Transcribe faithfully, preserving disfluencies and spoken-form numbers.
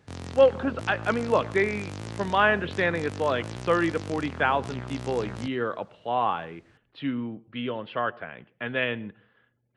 Well, because, I, I mean, look, they, from my understanding, it's like thirty to forty thousand people a year apply to be on Shark Tank. And then